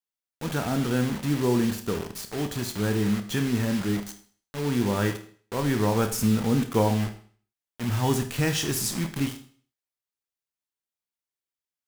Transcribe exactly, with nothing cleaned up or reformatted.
Unter anderem die Rolling Stones, Otis Redding, Jimi Hendrix, Joey White, Robbie Robertson und Gong. Im Hause Cash ist es üblich,